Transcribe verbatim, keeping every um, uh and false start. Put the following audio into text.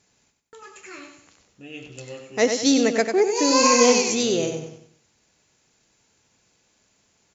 афина какой ты у меня день